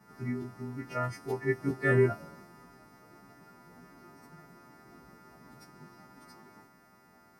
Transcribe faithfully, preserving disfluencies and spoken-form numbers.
You will be transported to Kerala.